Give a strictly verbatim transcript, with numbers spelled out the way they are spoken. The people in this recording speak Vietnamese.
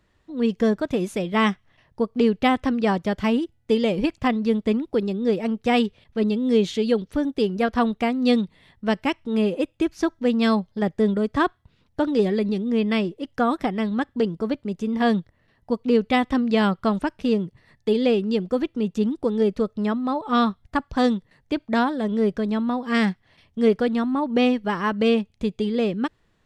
nguy cơ có thể xảy ra. Cuộc điều tra thăm dò cho thấy tỷ lệ huyết thanh dương tính của những người ăn chay và những người sử dụng phương tiện giao thông cá nhân và các nghề ít tiếp xúc với nhau là tương đối thấp. Có nghĩa là những người này ít có khả năng mắc bệnh covid mười chín hơn. Cuộc điều tra thăm dò còn phát hiện tỷ lệ nhiễm covid mười chín của người thuộc nhóm máu O thấp hơn, tiếp đó là người có nhóm máu A. Người có nhóm máu B và a bê thì tỷ lệ mắc